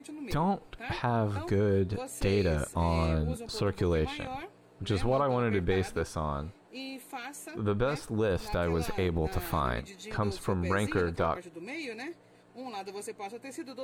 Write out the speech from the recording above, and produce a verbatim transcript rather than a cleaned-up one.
don't have good data on circulation, which is what I wanted to base this on. The best list I was able to find comes from ranker dot com.